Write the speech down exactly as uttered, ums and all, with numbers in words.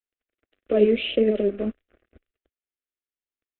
Поющая рыба.